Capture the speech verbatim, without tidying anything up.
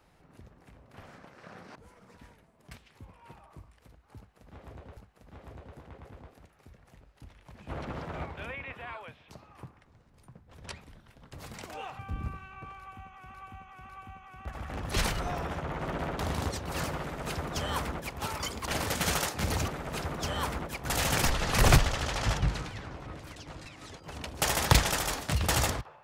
The lead is ours.